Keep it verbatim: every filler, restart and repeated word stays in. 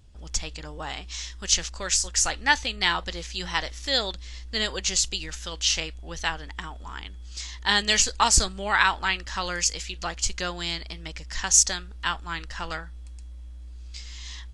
will take it away, which of course looks like nothing now, but if you had it filled, then it would just be your filled shape without an outline. And there's also more outline colors if you'd like to go in and make a custom outline color.